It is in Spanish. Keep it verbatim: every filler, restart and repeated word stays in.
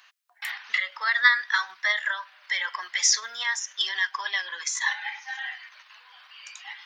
Recuerdan a un perro, pero con pezuñas y una cola gruesa.